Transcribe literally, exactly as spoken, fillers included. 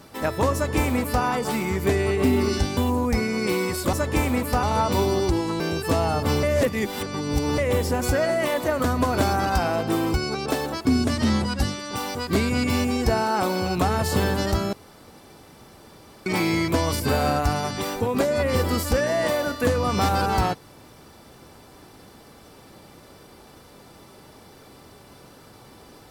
É a força que me faz viver, por isso, força que me faz amor, um favor. Deixa ser teu namorado, me dá uma chance e mostrar, prometo ser o teu amado.